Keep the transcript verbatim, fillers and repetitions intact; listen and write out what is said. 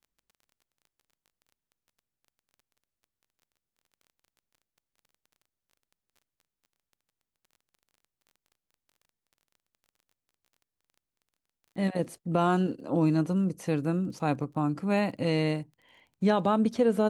Evet, ben oynadım, bitirdim Cyberpunk'ı ve e, ya ben bir kere zaten